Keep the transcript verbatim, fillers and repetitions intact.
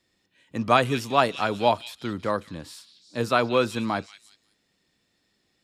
And by his light I walked through darkness, as I was in my